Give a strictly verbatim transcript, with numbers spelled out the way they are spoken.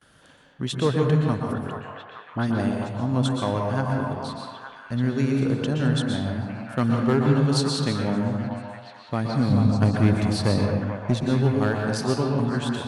Restore him to comfort. My may almost call it affluence, and relieve a generous man from the burden of assisting one by whom, I grieve to say, his noble heart is little understood.